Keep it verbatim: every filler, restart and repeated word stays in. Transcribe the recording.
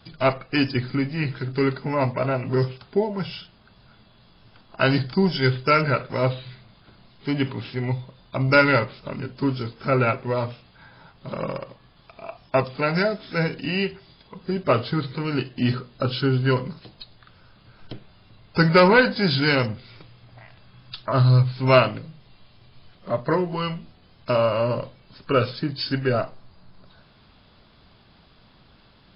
об этих людей, как только вам понадобилась помощь, они тут же стали от вас, судя по всему, отдаляться, они тут же стали от вас э, отстраняться, и вы почувствовали их отчужденность. Так давайте же э, с вами попробуем э, спросить себя,